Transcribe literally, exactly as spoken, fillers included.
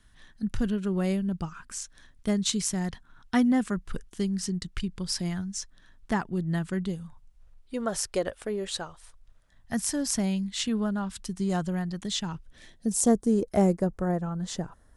and put it away in a box. Then she said, "I never put things into people's hands. That would never do. You must get it for yourself." And so saying, she went off to the other end of the shop and set the egg upright on a shelf.